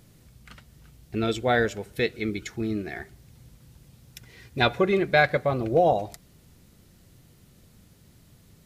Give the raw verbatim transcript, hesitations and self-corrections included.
And those wires will fit in between there. Now putting it back up on the wall,